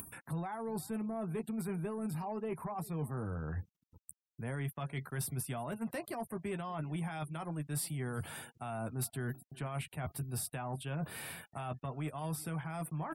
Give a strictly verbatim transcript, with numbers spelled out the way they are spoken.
Collateral Cinema, Victims and Villains Holiday Crossover. Merry fucking Christmas, y'all. And thank y'all for being on. We have not only this year uh, Mister Josh, Captain Nostalgia, uh, but we also have Mark